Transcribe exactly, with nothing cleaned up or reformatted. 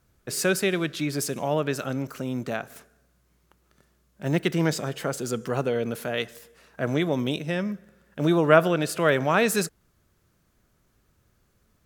associated with Jesus in all of his unclean death. And Nicodemus, I trust, is a brother in the faith, and we will meet him, and we will revel in his story. And why is this?